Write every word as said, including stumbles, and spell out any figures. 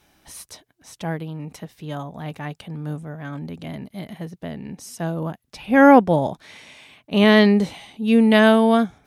st- starting to feel like I can move around again. It has been so terrible. And you know